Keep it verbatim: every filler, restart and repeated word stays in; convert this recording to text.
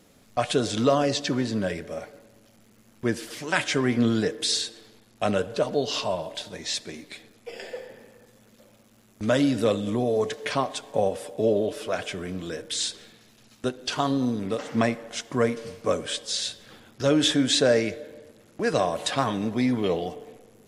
utters lies to his neighbour. With flattering lips and a double heart they speak. May the Lord cut off all flattering lips, the tongue that makes great boasts, those who say, with our tongue we will